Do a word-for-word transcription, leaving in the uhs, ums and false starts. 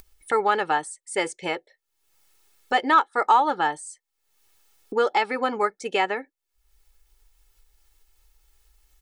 For one of us, says Pip. But not for all of us. Will everyone work together?